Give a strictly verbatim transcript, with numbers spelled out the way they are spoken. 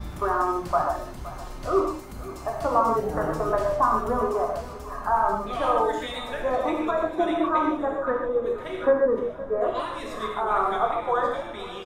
brown butter. Ooh, that's a long description, but it sounds really good. Um, so the inspiration behind the Chris's, Chris's dish, um, of course,